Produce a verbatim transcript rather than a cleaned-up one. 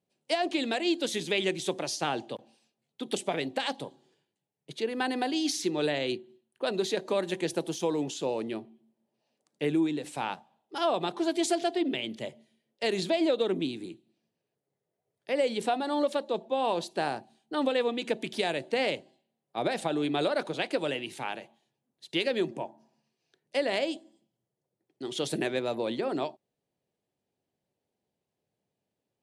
E anche il marito si sveglia di soprassalto, tutto spaventato, e ci rimane malissimo lei quando si accorge che è stato solo un sogno. E lui le fa: ma oh, ma cosa ti è saltato in mente? Eri sveglia o dormivi? E lei gli fa: ma non l'ho fatto apposta, non volevo mica picchiare te. Vabbè, fa lui, ma allora cos'è che volevi fare? Spiegami un po'. E lei, non so se ne aveva voglia o no,